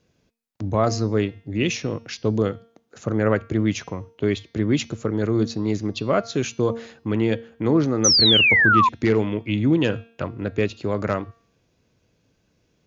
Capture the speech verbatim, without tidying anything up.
базовой вещью, чтобы формировать привычку. То есть привычка формируется не из мотивации, что мне нужно, например, похудеть к первому июня там, на пять килограмм,